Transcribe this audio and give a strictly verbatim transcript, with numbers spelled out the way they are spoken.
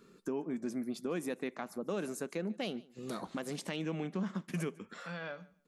em dois mil e vinte e dois ia ter carros voadores, não sei o que, não tem. Não. Mas a gente tá indo muito rápido. É.